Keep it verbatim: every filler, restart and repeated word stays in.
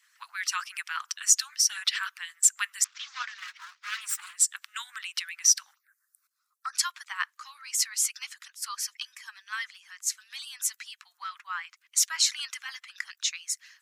what we were talking about. A storm surge happens when the seawater level rises abnormally during a storm. On top of that, coral reefs are a significant source of income and livelihoods for millions of people worldwide, especially in developing countries,